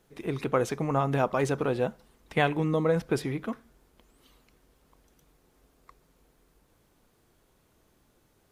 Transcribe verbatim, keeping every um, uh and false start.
El que parece como una bandeja paisa por allá. ¿Tiene algún nombre en específico?